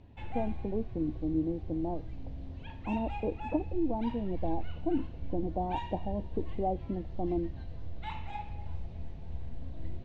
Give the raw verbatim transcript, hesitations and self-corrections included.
term solutions when you need them most. And I, it got me wondering about kinks and about the whole situation of someone